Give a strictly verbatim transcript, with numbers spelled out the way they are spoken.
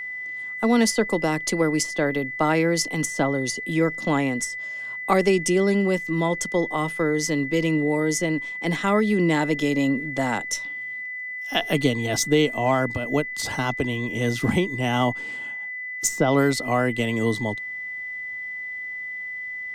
I want to circle back to where we started. Buyers and sellers, your clients. Are they dealing with multiple offers and bidding wars, and, and how are you navigating that? Again, yes, they are, but what's happening is right now, sellers are getting those multiple